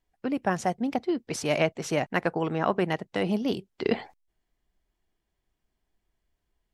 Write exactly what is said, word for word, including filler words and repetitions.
ylipäänsä, että minkä tyyppisiä eettisiä näkökulmia opinnäytetöihin liittyy?